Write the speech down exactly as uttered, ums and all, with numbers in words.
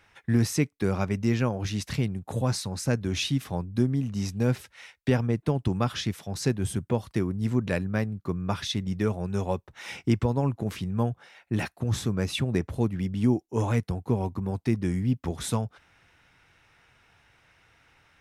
Le secteur avait déjà enregistré une croissance à deux chiffres en deux mille dix-neuf, permettant au marché français de se porter au niveau de l'Allemagne comme marché leader en Europe. Et pendant le confinement, la consommation des produits bio aurait encore augmenté de huit pour cent.